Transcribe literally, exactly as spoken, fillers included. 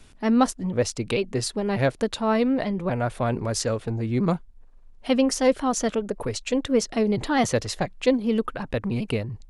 I must investigate this when I have the time and when I find myself in the humour. Having so far settled the question to his own entire satisfaction, he looked up at me again.